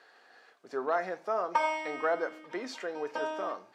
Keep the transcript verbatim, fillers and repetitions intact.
with your right hand thumb and grab that B string with your thumb.